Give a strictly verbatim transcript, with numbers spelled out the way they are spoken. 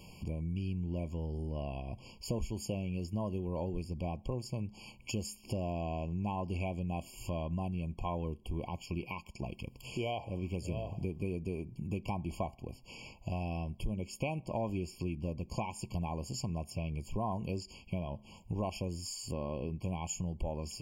the meme level uh, social saying is, no, they were always a bad person, just uh, now they have enough uh, money and power to actually act like it. Yeah. Uh, because yeah. You know, they, they, they, they can't be fucked with. Um, to an extent, obviously, the, the classic analysis, I'm not saying it's wrong, is, you know, Russia's uh, international policy